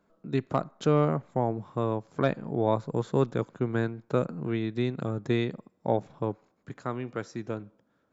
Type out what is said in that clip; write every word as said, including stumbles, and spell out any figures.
departure from her flat was also documented within a day of her becoming president